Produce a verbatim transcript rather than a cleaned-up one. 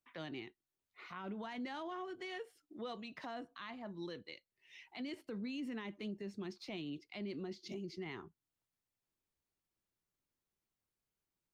on it. How do I know all of this? Well, because I have lived it. And it's the reason I think this must change, and it must change now.